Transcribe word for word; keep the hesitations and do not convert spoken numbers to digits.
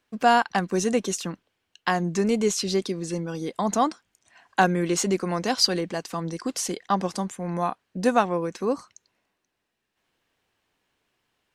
Pas à me poser des questions, à me donner des sujets que vous aimeriez entendre, à me laisser des commentaires sur les plateformes d'écoute, c'est important pour moi de voir vos retours.